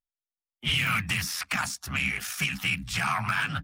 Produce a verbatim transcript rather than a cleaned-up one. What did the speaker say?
You disgust me, filthy German!